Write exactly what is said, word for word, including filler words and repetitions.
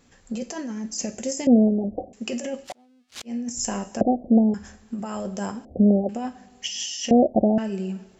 Детонация при замене гидроконденсатора на балда неба Ширали.